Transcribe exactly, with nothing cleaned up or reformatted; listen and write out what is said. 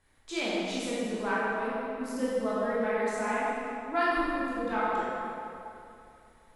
Jim, she said to the black boy, who stood blubbering by her side, run quickly for the doctor.